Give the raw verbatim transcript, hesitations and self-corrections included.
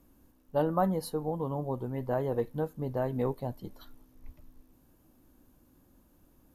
L'Allemagne est seconde au nombre de médailles avec neuf médailles mais aucun titre.